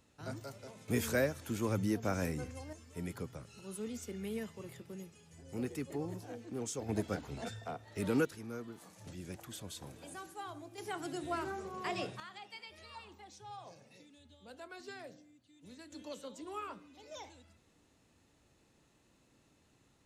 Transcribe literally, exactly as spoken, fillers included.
Mes frères, toujours habillés pareil. Et mes copains. Rosoli, c'est le meilleur pour les créponnés. On était pauvres, mais on s'en rendait pas compte. Et dans notre immeuble, on vivait tous ensemble. Les enfants, montez faire vos devoirs. Allez. Arrêtez d'écrire, il fait chaud. Madame Agege, vous êtes du Constantinois?